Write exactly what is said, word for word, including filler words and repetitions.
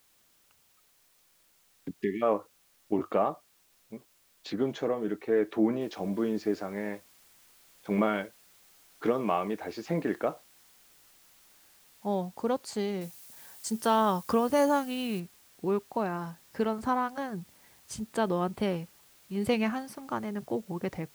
그때가 올까? 응? 지금처럼 이렇게 돈이 전부인 세상에 정말 그런 마음이 다시 생길까? 어, 그렇지. 진짜 그런 세상이 올 거야. 그런 사랑은 진짜 너한테 인생의 한순간에는 꼭 오게 될